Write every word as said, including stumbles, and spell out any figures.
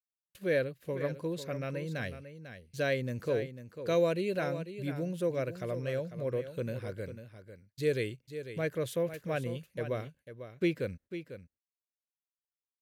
Software प्रग्रामखौ सान्नानै नाय जाय नोंखौ गावारि रां बिबुं जगार खालामनायाव मदद होनो हागोन, जेरै माइक्र'सफ्ट मानी एबा क्विकन।